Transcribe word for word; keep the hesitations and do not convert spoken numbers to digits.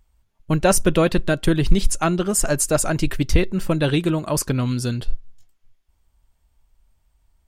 Und das bedeutet natürlich nichts anderes, als dass Antiquitäten von der Regelung ausgenommen sind.